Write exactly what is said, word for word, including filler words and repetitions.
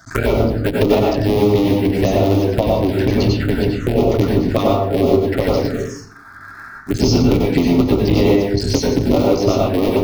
Ground collected immediately examines partly twenty twenty-four twenty-five forward process. This is a fifty-foot D N A consistent level cycle